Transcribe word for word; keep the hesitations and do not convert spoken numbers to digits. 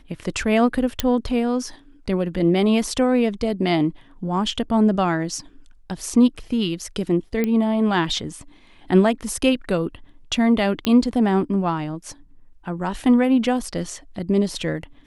If the trail could have told tales, there would have been many a story of dead men washed up on the bars, of sneak thieves given thirty-nine lashes, and like the scapegoat, turned out into the mountain wilds. A rough and ready justice administered